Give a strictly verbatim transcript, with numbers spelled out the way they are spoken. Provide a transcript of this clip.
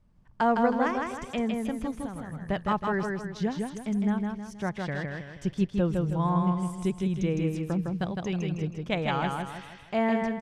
A relaxed and simple summer that offers just enough structure to keep those long, sticky days from melting into chaos, and